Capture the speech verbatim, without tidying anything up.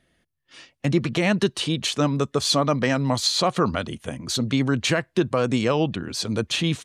And he began to teach them that the Son of Man must suffer many things and be rejected by the elders and the chief